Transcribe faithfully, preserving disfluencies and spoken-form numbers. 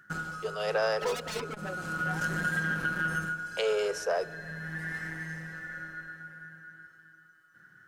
Yo no era de los que... Exacto.